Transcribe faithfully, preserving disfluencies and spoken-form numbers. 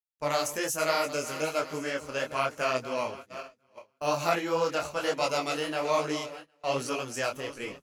په راستۍ سره د زړه له کومې خدای پاک ته دعا وکړي او هر یو د خپلې بدعملۍ نه واوړي او ظلم زیاتی پرېږدي.